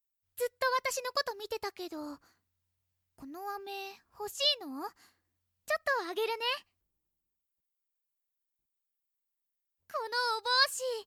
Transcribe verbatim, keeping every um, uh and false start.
ずっと私のこと見てたけど、この飴欲しいの？ちょっとあげるね。このお帽子